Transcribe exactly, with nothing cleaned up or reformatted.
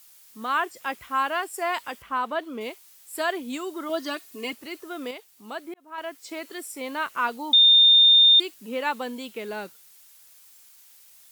मार्च अठारह सए अठाबन मे sir Hugh रोजक नेतृत्वमे मध्य भारत क्षेत्र सेना आगू घेराबंदी कयलक।